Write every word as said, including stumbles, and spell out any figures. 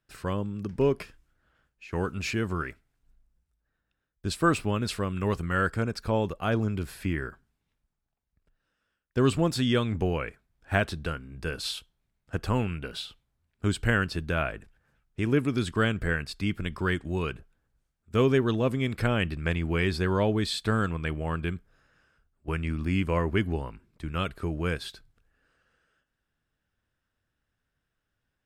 from the book Short and Shivery. This first one is from North America, and it's called Island of Fear. There was once a young boy, Hatondus, Hatondus, whose parents had died. He lived with his grandparents deep in a great wood. Though they were loving and kind in many ways, they were always stern when they warned him, "When you leave our wigwam, do not go west."